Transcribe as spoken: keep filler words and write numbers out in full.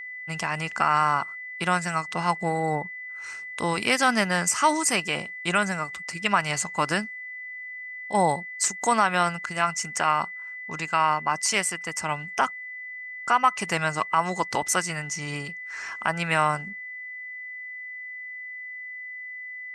게 아닐까, 이런 생각도 하고, 또 예전에는 사후세계, 이런 생각도 되게 많이 했었거든? 어, 죽고 나면 그냥 진짜 우리가 마취했을 때처럼 딱 까맣게 되면서 아무것도 없어지는지, 아니면,